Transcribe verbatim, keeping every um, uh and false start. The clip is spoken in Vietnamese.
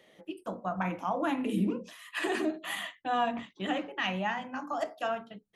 tiếp tục và bày tỏ quan điểm. À, chị thấy cái này á, nó có ích cho, cho